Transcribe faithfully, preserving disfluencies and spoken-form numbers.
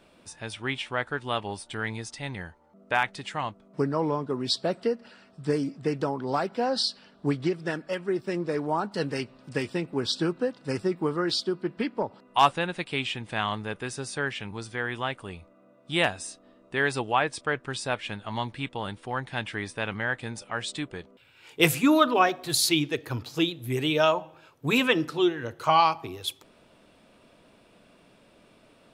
has reached record levels during his tenure. Back to Trump. We're no longer respected. They they don't like us. We give them everything they want, and they, they think we're stupid. They think we're very stupid people. Authentication found that this assertion was very likely. Yes, there is a widespread perception among people in foreign countries that Americans are stupid. If you would like to see the complete video, we've included a copy as